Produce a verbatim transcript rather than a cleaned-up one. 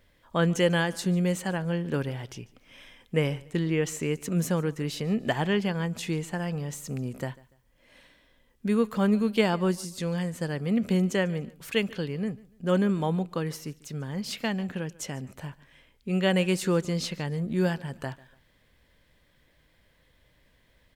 언제나 주님의 사랑을 노래하리. 네, 들리어스의 음성으로 들으신 나를 향한 주의 사랑이었습니다. 미국 건국의 아버지 중 한 사람인 벤자민 프랭클린은 너는 머뭇거릴 수 있지만 시간은 그렇지 않다. 인간에게 주어진 시간은 유한하다.